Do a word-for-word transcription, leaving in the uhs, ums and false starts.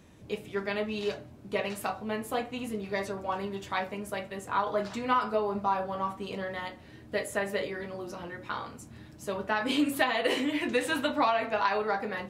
if you're gonna be getting supplements like these and you guys are wanting to try things like this out, like do not go and buy one off the internet that says that you're gonna lose one hundred pounds. So with that being said, this is the product that I would recommend.